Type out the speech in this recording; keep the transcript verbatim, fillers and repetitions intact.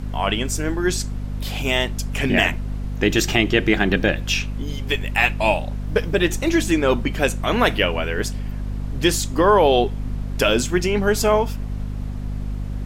audience members can't connect. Yeah. They just can't get behind a bitch. At all. But, but it's interesting, though, because unlike Gale Weathers, this girl does redeem herself.